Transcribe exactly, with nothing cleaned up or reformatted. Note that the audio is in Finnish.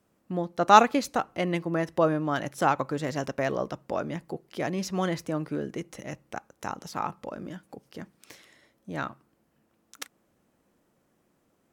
Mutta tarkista ennen kuin menet poimimaan, että saako kyseiseltä pellolta poimia kukkia. Niissä monesti on kyltit, että täältä saa poimia kukkia. Ja